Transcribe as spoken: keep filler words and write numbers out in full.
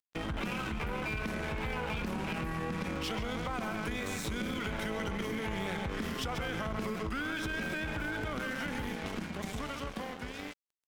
Je me baladais sous le cœur de nuit, j'avais un peu bu, j'étais plus